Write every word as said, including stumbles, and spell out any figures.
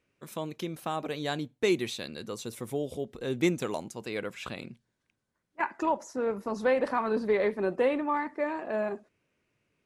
van Kim Fabre en Jani Pedersen. Dat is het vervolg op uh, Winterland, wat eerder verscheen. Ja, klopt. Uh, van Zweden gaan we dus weer even naar Denemarken. Uh,